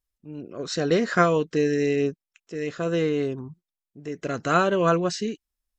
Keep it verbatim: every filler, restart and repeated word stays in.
mm, o se aleja o te, de- te deja de, de tratar o algo así,